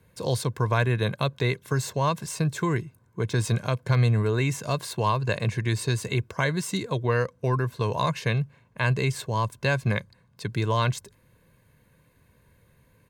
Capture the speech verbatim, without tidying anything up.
It's also provided an update for Suave Centauri, which is an upcoming release of Suave that introduces a privacy-aware order flow auction and a Suave DevNet to be launched.